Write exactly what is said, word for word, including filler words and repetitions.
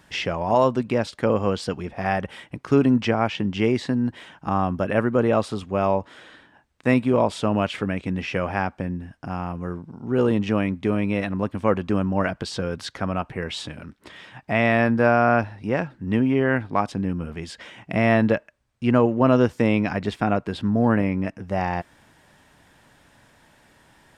show. All of the guest co-hosts that we've had, including Josh and Jason, um, but everybody else as well. Thank you all so much for making the show happen. Uh, we're really enjoying doing it, and I'm looking forward to doing more episodes coming up here soon. And uh, yeah, new year, lots of new movies. And, you know, one other thing, I just found out this morning that